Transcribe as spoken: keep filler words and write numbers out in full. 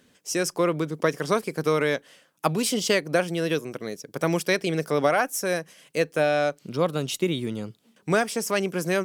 Все скоро будут покупать кроссовки, которые обычный человек даже не найдет в интернете, потому что это именно коллаборация, это... Jordan четыре Union. Мы вообще с вами признаем